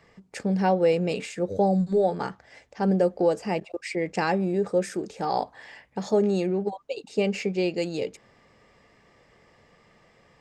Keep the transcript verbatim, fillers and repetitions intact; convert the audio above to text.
称它为美食荒漠嘛。他们的国菜就是炸鱼和薯条，然后你如果每天吃这个也。